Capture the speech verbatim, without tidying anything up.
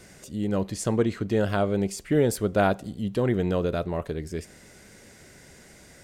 You know, to somebody who didn't have an experience with that, you don't even know that that market exists.